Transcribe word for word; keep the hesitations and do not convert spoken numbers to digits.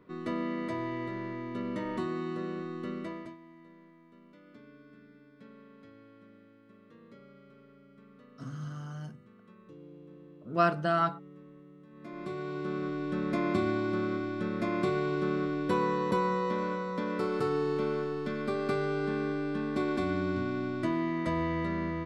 Ah, guarda,